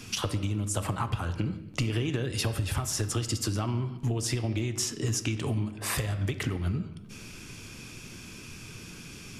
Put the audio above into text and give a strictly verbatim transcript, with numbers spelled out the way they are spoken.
Strategien uns davon abhalten. Die Rede, ich hoffe, ich fasse es jetzt richtig zusammen, wo es hierum geht, es geht um Verwicklungen.